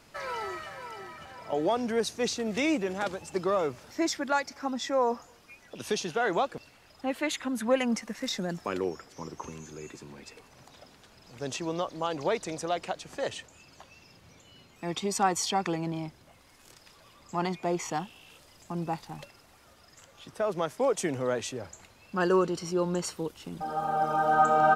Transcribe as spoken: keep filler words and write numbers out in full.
A wondrous fish indeed inhabits the grove. Fish would like to come ashore. Well, the fish is very welcome. No fish comes willing to the fisherman. My lord, one of the Queen's ladies in waiting. Well, then she will not mind waiting till I catch a fish. There are two sides struggling in here. One is baser, one better. She tells my fortune, Horatio. My lord, it is your misfortune.